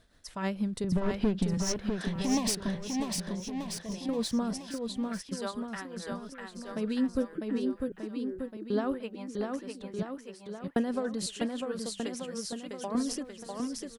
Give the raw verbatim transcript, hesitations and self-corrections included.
Zwei him to avoid Higgins. He must, he must, he must, he was must, he was must, he was must. Maybe input, maybe input, maybe input, allow Higgins, allow Higgins, allow Higgins. Whenever the whenever the forms it, forms it,